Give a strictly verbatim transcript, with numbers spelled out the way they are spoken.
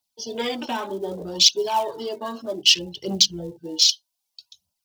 The known family members without the above-mentioned interlopers.